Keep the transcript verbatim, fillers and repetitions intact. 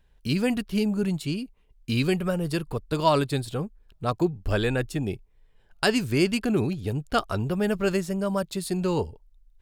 Event theme గురించి event manager కొత్తగా ఆలోచించడం నాకు భలే నచ్చింది. అది వేదికను ఎంత అందమైన ప్రదేశంగా మార్చేసిందో.